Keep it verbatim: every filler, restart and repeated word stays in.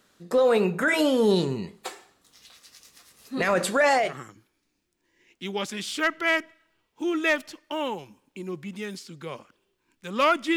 Glowing green. Now it's red. It was a shepherd who left home in obedience to God. The Lord Jesus